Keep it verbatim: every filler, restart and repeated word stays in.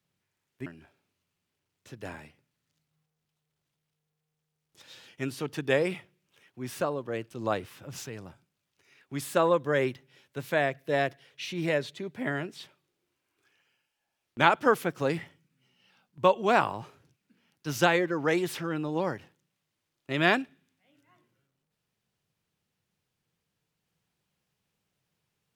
today. And so today, we celebrate the life of Selah. We celebrate the fact that she has two parents, not perfectly, but well, desire to raise her in the Lord. Amen? Amen.